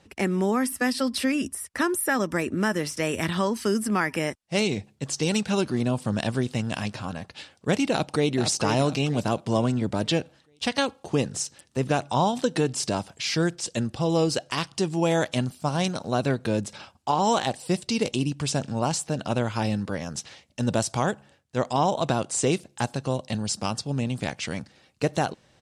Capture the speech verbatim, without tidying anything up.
and more special treats. Come celebrate Mother's Day at Whole Foods Market. Hey, it's Danny Pellegrino from Everything Iconic. Ready to upgrade your upgrade, style upgrade. game without blowing your budget? Check out Quince. They've got all the good stuff, shirts and polos, activewear, and fine leather goods, all at fifty to eighty percent less than other high-end brands. And the best part? They're all about safe, ethical, and responsible manufacturing. Get that